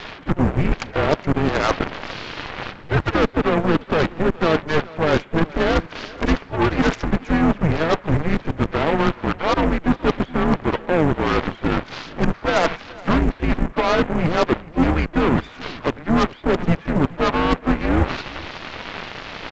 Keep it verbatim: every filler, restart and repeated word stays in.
After we happen. Visit us at our website, git.net slash vidcast. Explore the extra materials we have we need to devour for not only this episode, but all of our episodes. In fact, during season five, we have a daily dose of Europe seventy-two ephemera for you.